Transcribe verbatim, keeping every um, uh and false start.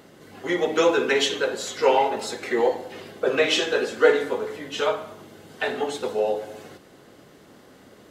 We will build a nation that is strong and secure, a nation that is ready for the future, and most of all,